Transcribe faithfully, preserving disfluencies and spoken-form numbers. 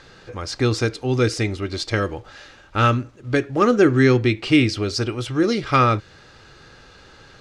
my skill sets, all those things were just terrible. Um, but one of the real big keys was that it was really hard